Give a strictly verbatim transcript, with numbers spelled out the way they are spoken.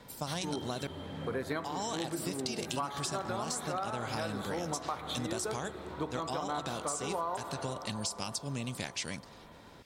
fine leather, all at fifty to eighty percent less than other high-end brands. And the best part? They're all about safe, ethical, and responsible manufacturing.